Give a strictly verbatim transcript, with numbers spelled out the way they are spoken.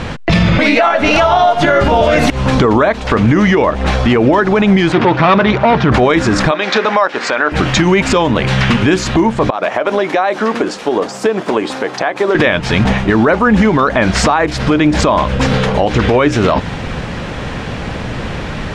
We are the Altar Boys. Direct from New York, the award-winning musical comedy Altar Boys is coming to the Market Center for two weeks only. This spoof about a heavenly guy group is full of sinfully spectacular dancing, irreverent humor, and side-splitting songs. Altar Boys is a